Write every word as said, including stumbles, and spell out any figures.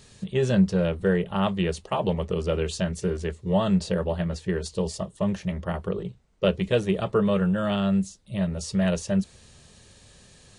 isn't a very obvious problem with those other senses if one cerebral hemisphere is still functioning properly. But because the upper motor neurons and the somatosensory